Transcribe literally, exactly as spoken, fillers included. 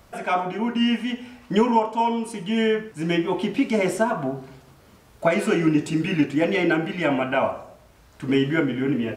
Zikarudi rudi hivi, neuroton sijui zime ukipiga hesabu kwa hizo unit mbili tu, yani aina mbili ya madawa tumeibiwa milioni mia